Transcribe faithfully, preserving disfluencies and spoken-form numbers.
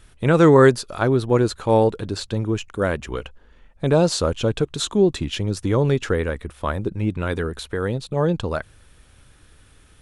In other words, I was what is called a distinguished graduate, and as such I took to school teaching as the only trade I could find that need neither experience nor intellect.